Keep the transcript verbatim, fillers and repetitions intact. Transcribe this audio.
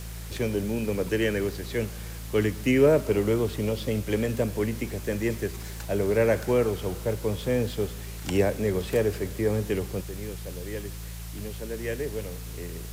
del mundo en materia de negociación colectiva, pero luego si no se implementan políticas tendientes a lograr acuerdos, a buscar consensos y a negociar efectivamente los contenidos salariales y no salariales, bueno... Eh,